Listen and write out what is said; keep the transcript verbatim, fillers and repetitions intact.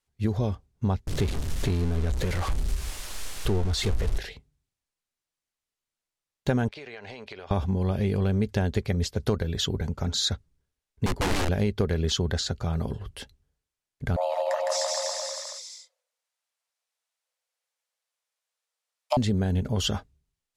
Juha, Matti, Tiina ja Tero, Tuomas ja Petri. Tämän kirjan henkilöhahmoilla ei ole mitään tekemistä todellisuuden kanssa, niin kuin heillä ei todellisuudessakaan ollut. Dan- Ensimmäinen osa.